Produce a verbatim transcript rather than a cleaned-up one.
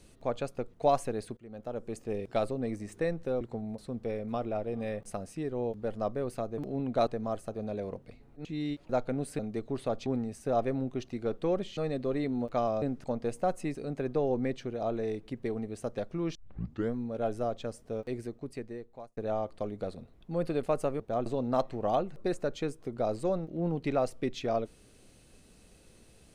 Cu această coasere suplimentară peste gazonul existent, cum sunt pe marile arene San Siro, Bernabeu, sau de un gaz de mari stadion ale Europei. Și dacă nu sunt în decursul acțiunii să avem un câștigător, și noi ne dorim ca sunt contestații între două meciuri ale echipei Universitatea Cluj, putem realiza această execuție de coasere a actualului gazon. În momentul de față avem pe alt gazon natural, peste acest gazon un utilaj special.